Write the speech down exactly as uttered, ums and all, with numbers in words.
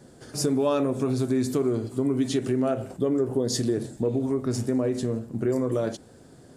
Sâmboanu, profesor de istorie, domnul viceprimar, domnilor consilieri, mă bucur că suntem aici împreună la